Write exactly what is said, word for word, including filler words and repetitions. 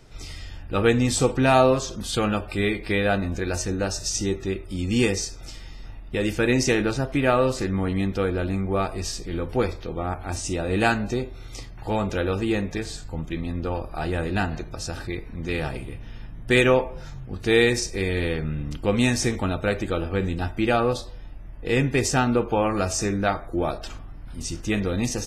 Los bending soplados son los que quedan entre las celdas siete y diez. Y a diferencia de los aspirados, el movimiento de la lengua es el opuesto, va hacia adelante contra los dientes, comprimiendo ahí adelante, pasaje de aire. Pero ustedes eh, comiencen con la práctica de los bending aspirados, empezando por la celda cuatro, insistiendo en esa